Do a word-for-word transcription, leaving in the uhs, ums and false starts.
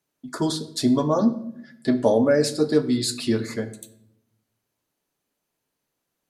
Vicus Zimmermann, dem Baumeister der Wieskirche.